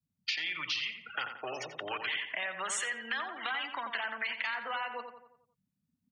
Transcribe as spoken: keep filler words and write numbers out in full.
cheiro de ovo podre. É, você não vai encontrar no mercado água